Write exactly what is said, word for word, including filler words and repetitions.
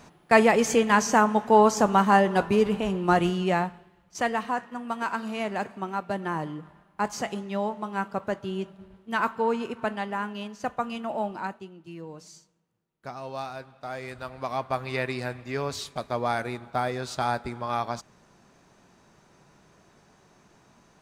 Kaya isinasamo ko sa mahal na Birheng Maria, sa lahat ng mga anghel at mga banal, at sa inyo, mga kapatid, na ako'y ipanalangin sa Panginoong ating Diyos. Kaawaan tayo ng makapangyarihan Diyos, patawarin tayo sa ating mga kasalanan.